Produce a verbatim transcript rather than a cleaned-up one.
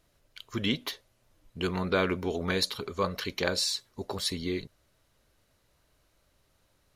Vous dites? demanda le bourgmestre van Tricasse au conseiller.